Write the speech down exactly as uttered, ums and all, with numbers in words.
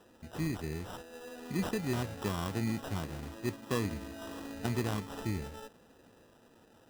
Jesus, you said you have God and you tell us it's boldness and without fear.